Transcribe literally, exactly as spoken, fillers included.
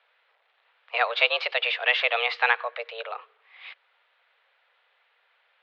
Jeho učedníci totiž odešli do města nakoupit jídlo.